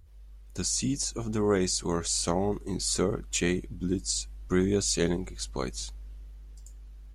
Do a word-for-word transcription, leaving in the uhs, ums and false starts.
The seeds of the race were sown in Sir J. Blitz's previous sailing exploits.